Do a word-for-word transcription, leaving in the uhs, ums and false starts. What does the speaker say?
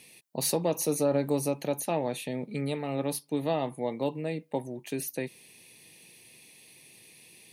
"Osoba Cezarego zatracała się i niemal rozpływała w łagodnej, powłóczystej